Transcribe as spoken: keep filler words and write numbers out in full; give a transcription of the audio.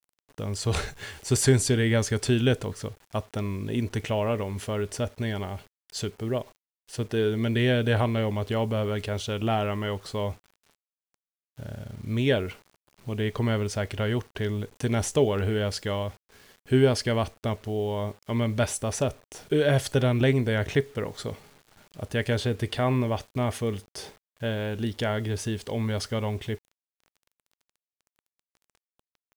så, så syns ju det ganska tydligt också att den inte klarar de förutsättningarna superbra. Så att det, men det, det handlar ju om att jag behöver kanske lära mig också eh, mer. Och det kommer jag väl säkert ha gjort till, till nästa år, hur jag ska hur jag ska vattna på ja, men bästa sätt. Efter den längden jag klipper också. Att jag kanske inte kan vattna fullt eh, lika aggressivt om jag ska ha de klipp